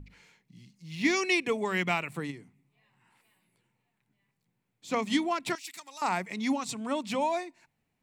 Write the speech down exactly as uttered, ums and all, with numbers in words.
You need to worry about it for you. So if you want church to come alive and you want some real joy,